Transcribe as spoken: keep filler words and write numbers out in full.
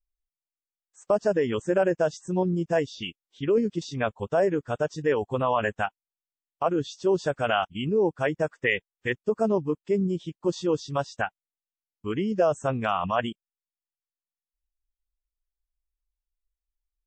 スパチャで寄せられた質問に対し、ひろゆき氏が答える形で行われた。ある視聴者から、犬を飼いたくて、ペット可の物件に引っ越しをしました。ブリーダーさんがあまり